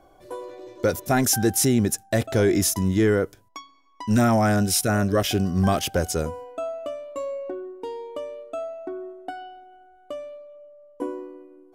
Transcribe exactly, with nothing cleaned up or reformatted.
But thanks to the team at Echo Eastern Europe, now I understand Russian much better.